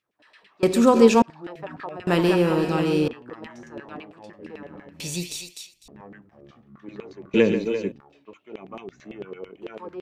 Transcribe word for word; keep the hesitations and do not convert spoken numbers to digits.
Il y a toujours des gens qui veulent quand même aller euh, dans les commerces, dans les boutiques euh, physiques. Là, c'est parce que là-bas aussi, il euh, y a